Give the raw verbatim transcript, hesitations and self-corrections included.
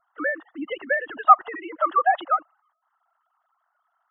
Commander, will you take advantage of this opportunity and come to Apache Gun?